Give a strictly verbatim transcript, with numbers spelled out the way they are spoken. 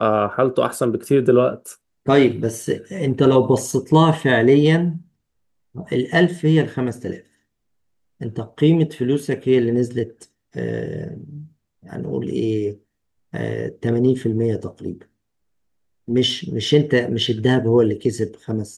آه حالته احسن بكتير دلوقتي. طيب بس انت لو بصيت لها فعليا، الألف هي الخمس تلاف. انت قيمة فلوسك هي اللي نزلت، آه هنقول ايه، آه تمانين في المية تقريبا. مش مش انت مش الذهب هو اللي كسب خمس